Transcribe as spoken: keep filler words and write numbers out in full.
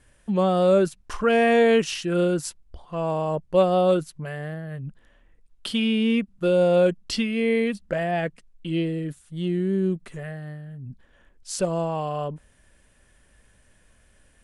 Most precious Papa's man, keep the tears back if you can. Sob.